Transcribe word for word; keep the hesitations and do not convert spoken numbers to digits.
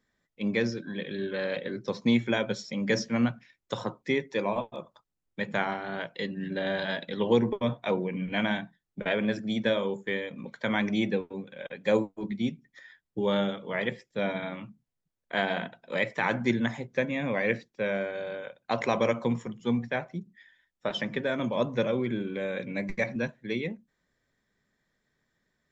انجاز ال- ال- التصنيف، لا بس انجاز ان انا تخطيت العائق بتاع ال- الغربه، او ان انا بقابل ناس جديده وفي مجتمع جديد وجو جديد، و- وعرفت آه، وعرفت أعدي الناحية التانية، وعرفت آه، أطلع برا الكومفورت زون بتاعتي. فعشان كده أنا بقدر أوي ال- النجاح ده ليا.